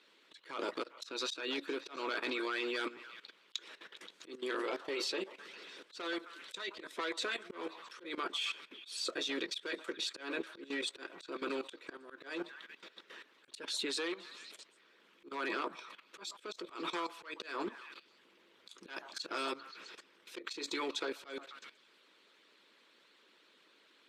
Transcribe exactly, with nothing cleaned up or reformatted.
colour, but as I say, you could have done all that anyway um, in your uh, P C. So, taking a photo, well, pretty much as you would expect, pretty standard. We used that uh, Minolta camera again. Adjust your zoom, line it up, press, press the button halfway down. That um, fixes the autofocus.